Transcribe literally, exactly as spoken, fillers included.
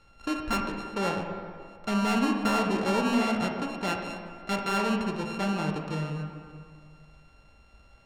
Pickpocket four. And then he saw the old man at the steps and out into the sunlight again.